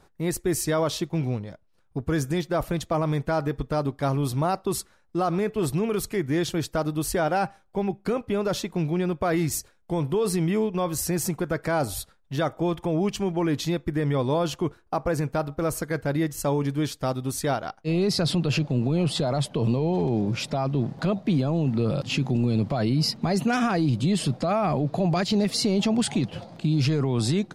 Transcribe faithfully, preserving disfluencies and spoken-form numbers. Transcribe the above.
em especial a chikungunya. O presidente da Frente Parlamentar, deputado Carlos Matos, lamenta os números que deixam o estado do Ceará como campeão da chikungunya no país, com doze mil novecentos e cinquenta casos, de acordo com o último boletim epidemiológico apresentado pela Secretaria de Saúde do Estado do Ceará. Esse assunto da chikungunya, o Ceará se tornou o estado campeão da chikungunya no país, mas na raiz disso está o combate ineficiente ao mosquito, que gerou zika,